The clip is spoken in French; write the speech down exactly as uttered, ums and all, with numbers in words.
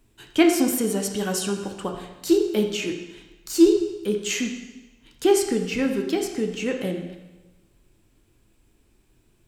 Quelles sont ses aspirations pour toi? Qui est Dieu? Qui es-tu? Qu'est-ce que Dieu veut? Qu'est-ce que Dieu aime?